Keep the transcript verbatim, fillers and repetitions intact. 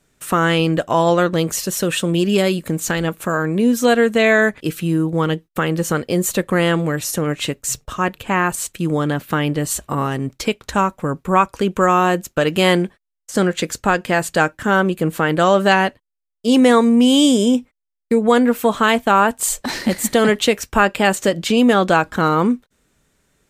find all our links to social media. You can sign up for our newsletter there. If you want to find us on Instagram, we're Stoner Chicks Podcast. If you want to find us on TikTok, we're Broccoli Broads. But again, stoner chicks podcast dot com. You can find all of that. Email me your wonderful high thoughts at stoner chicks podcast at gmail dot com.